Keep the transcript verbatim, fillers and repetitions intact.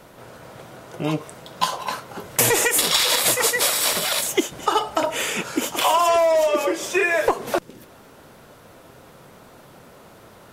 Mm. Oh shit!